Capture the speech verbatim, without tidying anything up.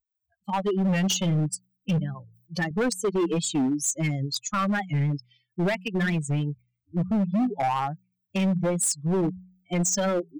Father, you mentioned, you know, diversity issues and trauma and recognizing who you are in this group. And so